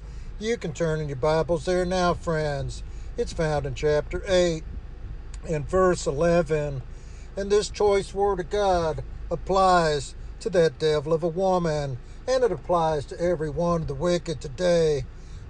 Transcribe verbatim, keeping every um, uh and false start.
You can turn in your Bibles there now, friends. It's found in chapter eight and verse eleven. And this choice word of God applies to that devil of a woman, and it applies to every one of the wicked today.